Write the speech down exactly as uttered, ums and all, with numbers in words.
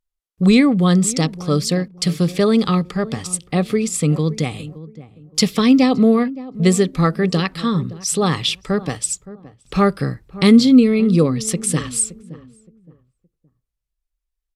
We're one step closer to fulfilling our purpose every single day. To find out more, visit parker.com slash purpose. Parker, engineering your success.